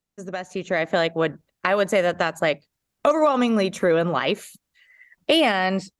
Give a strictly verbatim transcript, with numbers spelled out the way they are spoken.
is the best teacher, I feel like would, I would say that that's like overwhelmingly true in life. And